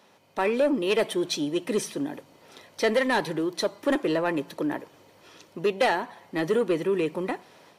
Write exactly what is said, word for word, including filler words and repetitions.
పళ్ళెం నీడ చూచి విక్రిస్తున్నాడు. చంద్రనాథుడు చప్పున పిల్లవాణ్ణి ఎత్తుకున్నాడు. బిడ్డ నదురు బెదురు లేకుండా